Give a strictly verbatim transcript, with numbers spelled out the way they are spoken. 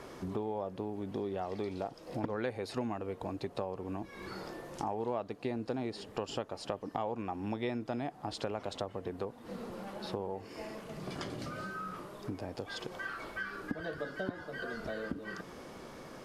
ದುಡ್ಡು ಅದು ಇದು ಯಾವುದೂ ಇಲ್ಲ, ಒಂದೊಳ್ಳೆ ಹೆಸರು ಮಾಡಬೇಕು ಅಂತಿತ್ತು ಅವ್ರಿಗೂ. ಅವರು ಅದಕ್ಕೆ ಅಂತಲೇ ಇಷ್ಟು ವರ್ಷ ಕಷ್ಟಪಟ್ಟು, ಅವ್ರು ನಮಗೆ ಅಂತಲೇ ಅಷ್ಟೆಲ್ಲ ಕಷ್ಟಪಟ್ಟಿದ್ದು. ಸೊ ಇಂತಾಯಿತು ಅಷ್ಟೇ.